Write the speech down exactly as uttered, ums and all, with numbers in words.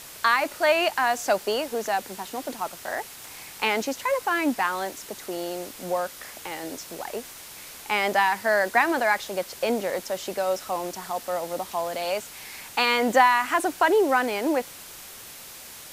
I play uh, Sophie, who's a professional photographer, and she's trying to find balance between work and life. And uh, her grandmother actually gets injured, so she goes home to help her over the holidays, and uh, has a funny run-in with